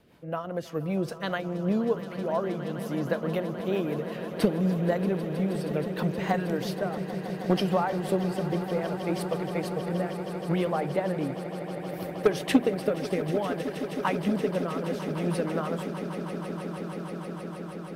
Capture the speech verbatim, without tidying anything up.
anonymous reviews, and I knew of P R agencies that were getting paid to leave negative reviews of their competitor stuff, which is why I was always a big fan of Facebook and Facebook Connect, Real Identity. There's two things to understand. One, I do think anonymous reviews and anonymous